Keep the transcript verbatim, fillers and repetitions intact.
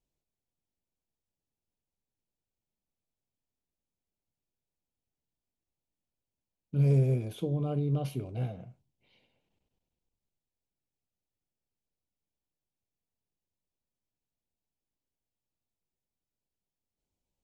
ええ、そうなりますよね。